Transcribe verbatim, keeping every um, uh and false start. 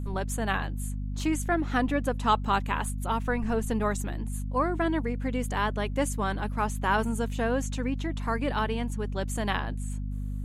Lips and Ads. Choose from hundreds of top podcasts offering host endorsements, or run a reproduced ad like this one across thousands of shows to reach your target audience with Lips and Ads.